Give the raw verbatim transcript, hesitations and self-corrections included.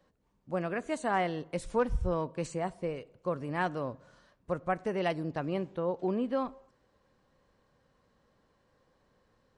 Bueno, gracias al esfuerzo que se hace coordinado por parte del Ayuntamiento, unido